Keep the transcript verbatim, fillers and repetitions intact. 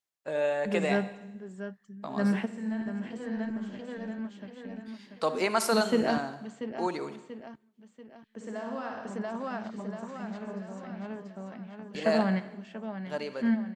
آه كده يعني. بالظبط بالظبط. فاهم لما قصدي؟ احس ان انا لما احس ان انا ما شافش يعني. طب ايه بس مثلا؟ القهوة آه بس القهوة قولي قولي. بس القهوة بس القهوة بس القهوة بس ما القهوة بتصحينيش ما بتصحينيش ولا بتفوقني ولا بتفوقني. بشربها يا وانام بشربها وانام. غريبة دي.